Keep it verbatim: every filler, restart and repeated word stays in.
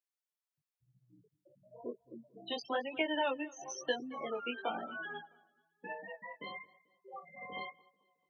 Just let him get it out of his system. It'll be fine.